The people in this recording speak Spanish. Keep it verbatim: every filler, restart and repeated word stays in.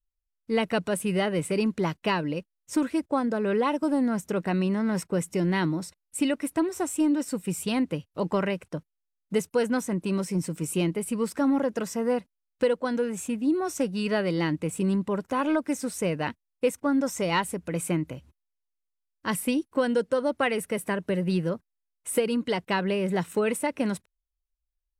La capacidad de ser implacable surge cuando a lo largo de nuestro camino nos cuestionamos si lo que estamos haciendo es suficiente o correcto. Después nos sentimos insuficientes y buscamos retroceder, pero cuando decidimos seguir adelante sin importar lo que suceda, es cuando se hace presente. Así, cuando todo parezca estar perdido, ser implacable es la fuerza que nos